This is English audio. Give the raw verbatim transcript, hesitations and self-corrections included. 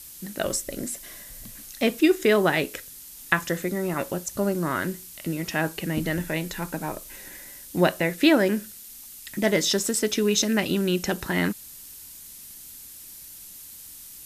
those things. If you feel like after figuring out what's going on and your child can identify and talk about what they're feeling, that it's just a situation that you need to plan